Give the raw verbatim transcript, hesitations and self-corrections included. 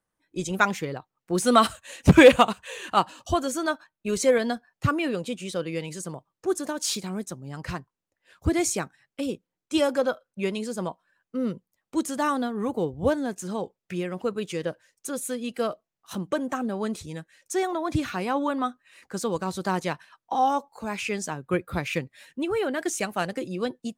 已经放学了，不是吗？对啊，啊，或者是呢，有些人呢，他没有勇气举手的原因是什么？不知道其他人会怎么样看，会在想，哎，第二个的原因是什么？嗯，不知道呢。如果问了之后，别人会不会觉得这是一个很笨蛋的问题呢？这样的问题还要问吗？可是我告诉大家 ，all questions are great question。你会有那个想法、那个疑问，一